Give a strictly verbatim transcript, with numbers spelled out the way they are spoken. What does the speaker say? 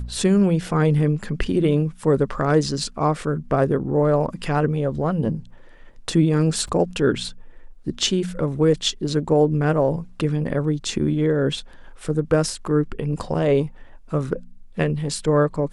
Soon we find him competing for the prizes offered by the Royal Academy of London to young sculptors, the chief of which is a gold medal given every two years for the best group in clay of an historical